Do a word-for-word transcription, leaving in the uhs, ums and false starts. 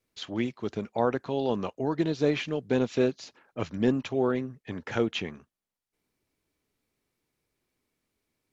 this week with an article on the organizational benefits of mentoring and coaching.